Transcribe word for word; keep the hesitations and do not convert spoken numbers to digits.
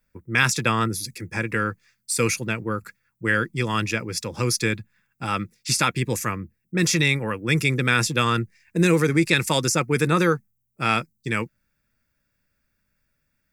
Mastodon, this was a competitor social network where ElonJet was still hosted. Um, he stopped people from mentioning or linking to Mastodon. And then over the weekend followed this up with another, uh, you know,